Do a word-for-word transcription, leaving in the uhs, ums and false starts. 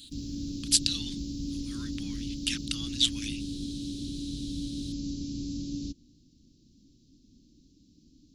But still, a weary boy kept on his way.